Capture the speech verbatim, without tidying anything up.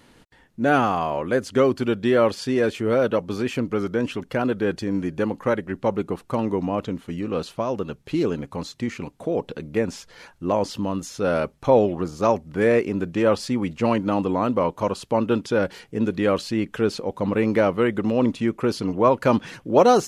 Now, let's go to the D R C. As you heard, opposition presidential candidate in the Democratic Republic of Congo, Martin Fayulu, has filed an appeal in the Constitutional Court against last month's uh, poll result there in the D R C. We joined now on the line by our correspondent uh, in the D R C, Chris Okamringa. Very good morning to you, Chris, and welcome. What are